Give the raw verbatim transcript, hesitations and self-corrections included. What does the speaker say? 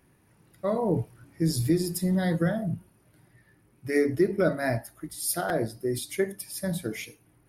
Oh, he's visiting Iran. The diplomat criticized the strict censorship.